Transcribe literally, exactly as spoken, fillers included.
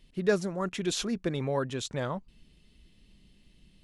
He doesn't want you to sleep anymore just now.